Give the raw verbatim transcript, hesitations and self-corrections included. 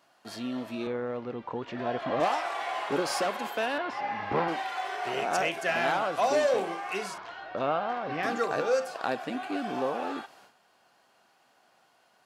Zion Vieira, a little coach, got it from oh, little self-defense. Boom. Big uh, takedown. Oh, big. is uh, Leandro hurt? I, I think he had Lloyd.